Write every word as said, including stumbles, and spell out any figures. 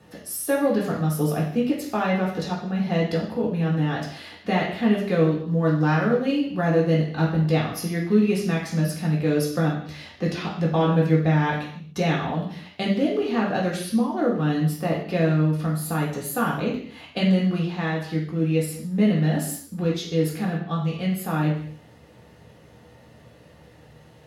several different muscles. I think it's five off the top of my head. Don't quote me on that. That kind of go more laterally rather than up and down. So your gluteus maximus kind of goes from the top, the bottom of your back down. And then we have other smaller ones that go from side to side. And then we have your gluteus minimus, which is kind of on the inside